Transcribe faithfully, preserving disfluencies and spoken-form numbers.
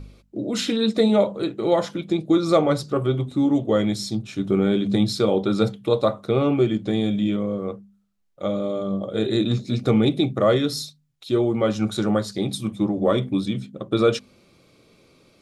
O Chile, ele tem, eu acho que ele tem coisas a mais para ver do que o Uruguai nesse sentido, né? Ele tem, sei lá, o deserto do Atacama, ele tem ali a, a- ele, ele também tem praias que eu imagino que sejam mais quentes do que o Uruguai, inclusive, apesar de